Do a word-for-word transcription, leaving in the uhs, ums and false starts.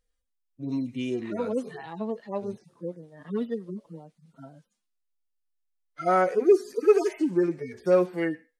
when we did. How was that? How was how was recording that? How was your vocal acting class? Uh, it was it was actually really good. So for